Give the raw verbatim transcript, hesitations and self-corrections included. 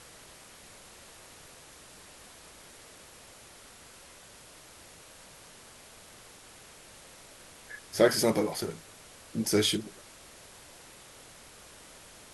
C'est vrai que c'est sympa Barcelone. Ça, je sais